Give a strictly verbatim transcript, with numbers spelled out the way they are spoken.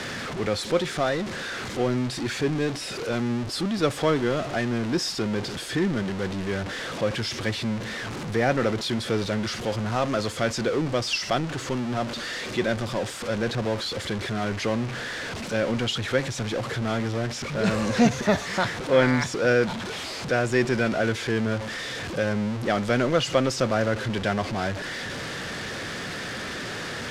oder Spotify und ihr findet ähm, zu dieser Folge eine Liste mit Filmen, über die wir heute sprechen werden oder beziehungsweise dann gesprochen haben. Also falls ihr da irgendwas spannend gefunden habt, geht einfach auf äh, Letterboxd auf den Kanal John äh, unterstrich weg, jetzt habe ich auch Kanal gesagt. Ähm, und äh, da seht ihr dann alle Filme. Ähm, ja, und wenn irgendwas Spannendes dabei war, könnt ihr da nochmal